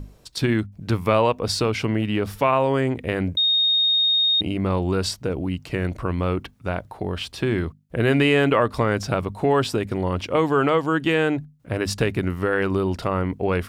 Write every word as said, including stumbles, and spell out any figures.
to develop a social media following and email list that we can promote that course to. And in the end, our clients have a course they can launch over and over again, and it's taken very little time away from